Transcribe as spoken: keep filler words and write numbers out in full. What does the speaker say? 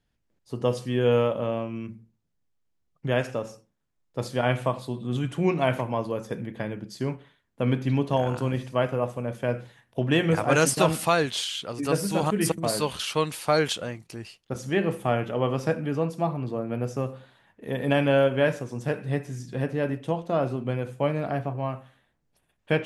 sodass wir, ähm, wie heißt das? Dass wir einfach so, so wir tun einfach mal so, als hätten wir keine Beziehung, damit die Mutter und so Ja. nicht weiter davon erfährt. Problem Ja, ist, aber als das sie ist doch dann, falsch. Also das das ist so natürlich handzahm ist doch falsch. schon falsch eigentlich. Das wäre falsch, aber was hätten wir sonst machen sollen, wenn das so in eine, wer ist das? Sonst hätte, hätte, sie- hätte ja die Tochter, also meine Freundin, einfach mal fett